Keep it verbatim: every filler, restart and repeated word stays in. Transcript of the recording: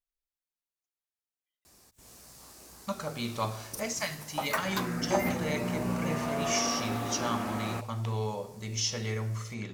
Ho capito. E senti, hai un genere che preferisci, diciamo, nei- quando devi scegliere un film?